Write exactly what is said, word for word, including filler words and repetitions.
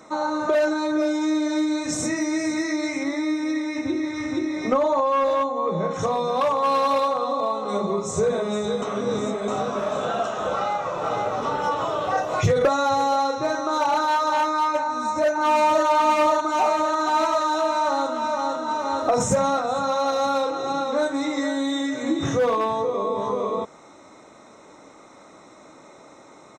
بنویسید نوح خان حسین که بعد مرز نامم اثر نمیخواد.